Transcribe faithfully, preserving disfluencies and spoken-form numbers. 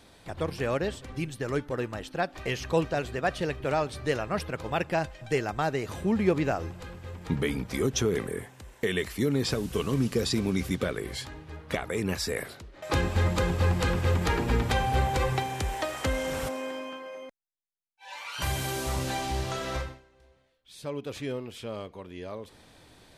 catorze hores, dins de l'Oi por Oi Maestrat, escolta els debats electorals de la nostra comarca de la mà de Julio Vidal. veintiocho eme. Elecciones autonómicas y municipales. Cadena SER. Salutacions cordials.